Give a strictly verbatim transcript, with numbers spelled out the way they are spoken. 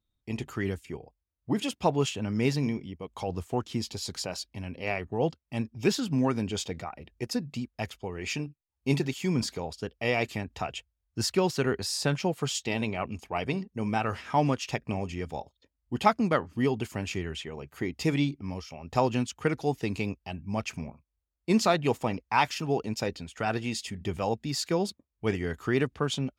into creative fuel. We've just published an amazing new ebook called The Four Keys to Success in an A I World, and this is more than just a guide. It's a deep exploration into the human skills that A I can't touch, the skills that are essential for standing out and thriving, no matter how much technology evolves. We're talking about real differentiators here, like creativity, emotional intelligence, critical thinking, and much more. Inside, you'll find actionable insights and strategies to develop these skills, whether you're a creative person,